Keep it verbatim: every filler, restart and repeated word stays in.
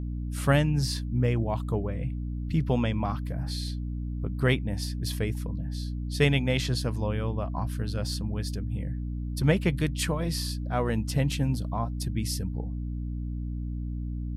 Friends may walk away. People may mock us. But greatness is faithfulness. Saint Ignatius of Loyola offers us some wisdom here. To make a good choice, our intentions ought to be simple.